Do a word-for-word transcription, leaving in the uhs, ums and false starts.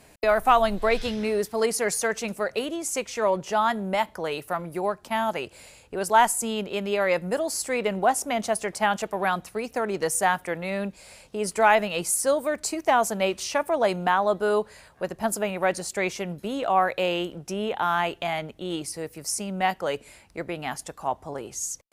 We are following breaking news. Police are searching for eighty-six-year-old John Meckley from York County. He was last seen in the area of Middle Street in West Manchester Township around three thirty this afternoon. He's driving a silver two thousand eight Chevrolet Malibu with a Pennsylvania registration B R A D I N E. So if you've seen Meckley, you're being asked to call police.